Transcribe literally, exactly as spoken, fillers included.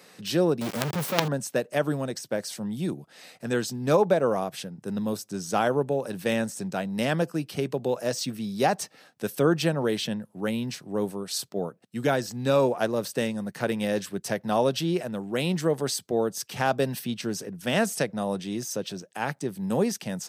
agility, and performance that everyone expects from you. And there's no better option than the most desirable, advanced, and dynamically capable S U V yet, the third generation Range Rover Sport. You guys know I love staying on the cutting edge with technology, and the Range Rover Sport's cabin features advanced technologies such as active noise cancellation